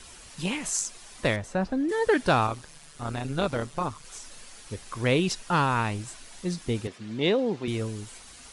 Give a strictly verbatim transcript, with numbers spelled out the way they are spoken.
Yes, there sat another dog on another box, with great eyes as big as mill wheels.